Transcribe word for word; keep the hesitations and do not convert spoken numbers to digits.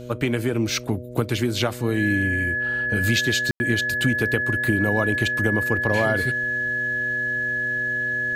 A pena vermos quantas vezes já foi visto este, este tweet, até porque na hora em que este programa for para o ar